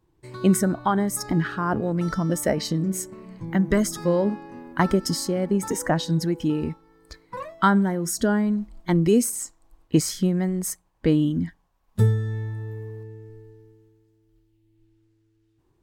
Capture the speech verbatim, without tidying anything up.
in some honest and heartwarming conversations. And best of all, I get to share these discussions with you. I'm Lael Stone, and this is Humans Being.